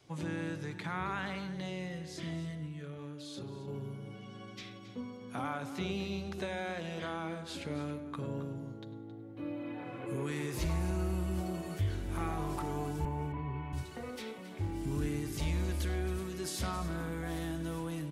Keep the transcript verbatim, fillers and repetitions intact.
over the kindness in your soul. I think that I've struck gold. With you I'll grow, with you through the summer and the winter.